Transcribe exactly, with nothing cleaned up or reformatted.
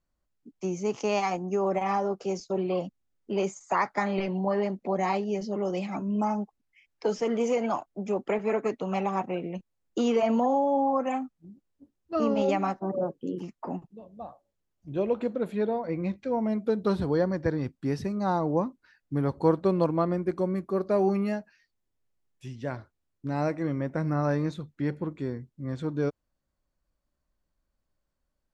Dice que han llorado, que eso le, le sacan, le mueven por ahí y eso lo dejan manco. Entonces él dice, no, yo prefiero que tú me las arregles. Y demora no, y me llama con ratico. No, no. Yo lo que prefiero en este momento, entonces voy a meter mis pies en agua, me los corto normalmente con mi corta uña y ya. Nada que me metas nada ahí en esos pies porque en esos dedos